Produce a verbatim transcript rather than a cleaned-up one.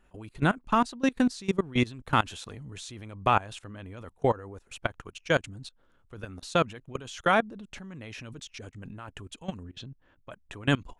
We cannot possibly conceive a reason consciously receiving a bias from any other quarter with respect to its judgments, for then the subject would ascribe the determination of its judgment not to its own reason, but to an impulse.